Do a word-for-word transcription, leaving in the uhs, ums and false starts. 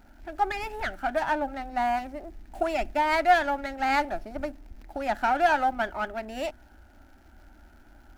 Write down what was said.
ฉันก็ไม่ได้เถียงเขาด้วยอารมณ์แรงๆฉันคุยกับแกด้วยอารมณ์แรงๆเดี๋ยวฉันจะไปคุยกับเขาด้วยอารมณ์อ่อนๆกว่านี้